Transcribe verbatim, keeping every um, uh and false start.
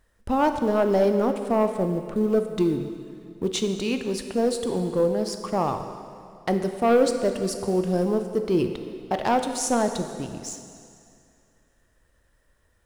Path now lay not far from the Pool of Doom, which indeed was close to Umgona's kraal, and the forest that was called Home of the Dead, but out of sight of these.